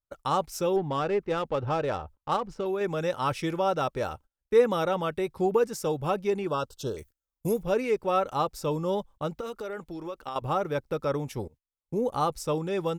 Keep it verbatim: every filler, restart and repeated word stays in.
આપ સૌ મારે ત્યાં પધાર્યા, આપ સૌએ મને આશીર્વાદ આપ્યા, તે મારા માટે ખૂબ જ સૌભાગ્યની વાત છે. હું ફરી એકવાર આપ સૌનો અંતઃકરણપૂર્વક આભાર વ્યક્ત કરું છું. હું આપ સૌને વંદન